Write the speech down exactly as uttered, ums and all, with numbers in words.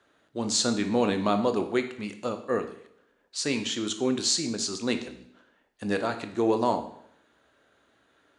One Sunday morning my mother waked me up early, saying she was going to see Missus Lincoln and that I could go along.